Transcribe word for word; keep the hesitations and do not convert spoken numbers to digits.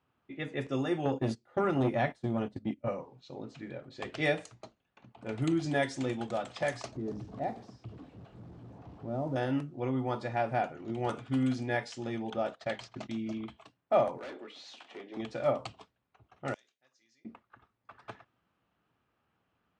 if, if the label is currently X, we want it to be O. So let's do that. We say if the who's next label.text is X, well then, what do we want to have happen? We want who's next label.text to be O, right? We're changing it to O. All right, that's easy.